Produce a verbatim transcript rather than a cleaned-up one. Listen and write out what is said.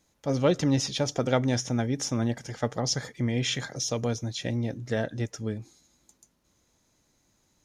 Позвольте мне сейчас подробнее остановиться на некоторых вопросах, имеющих особое значение для Литвы.